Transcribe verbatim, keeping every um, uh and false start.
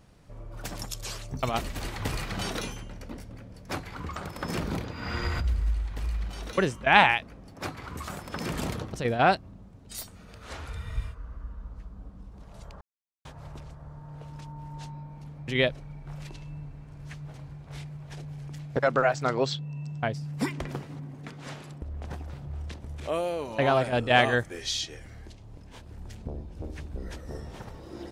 Come on. What is that? I'll take that. What'd you get? I got brass knuckles. Nice. Oh, I got like a I dagger. Love this shit.